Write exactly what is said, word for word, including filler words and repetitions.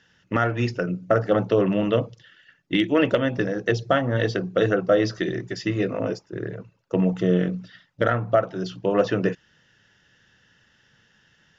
mal vista en prácticamente todo el mundo, y únicamente en España es el, es el país que, que sigue, ¿no? Este, como que gran parte de su población de